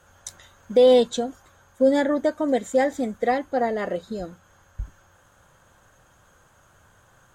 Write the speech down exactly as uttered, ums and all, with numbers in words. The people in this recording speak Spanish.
De hecho, fue una ruta comercial central para la región.